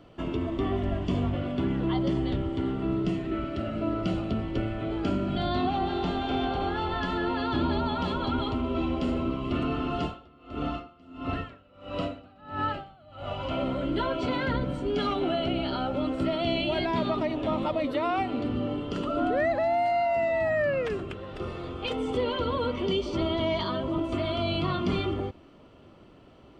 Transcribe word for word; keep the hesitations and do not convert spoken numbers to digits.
Kamay dyan! It's too cliche, I won't say I'm in.